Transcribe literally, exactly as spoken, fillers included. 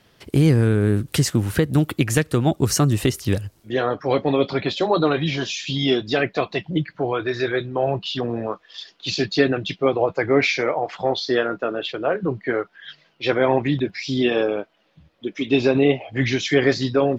Et euh, qu'est-ce que vous faites donc exactement au sein du festival ? Bien, pour répondre à votre question, moi dans la vie je suis directeur technique pour des événements qui ont qui se tiennent un petit peu à droite à gauche en France et à l'international. Donc euh, j'avais envie depuis euh, depuis des années, vu que je suis résident